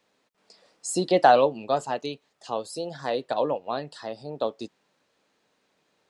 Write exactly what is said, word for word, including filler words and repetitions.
司機大佬唔該快啲，頭先喺九龍灣啟興道跌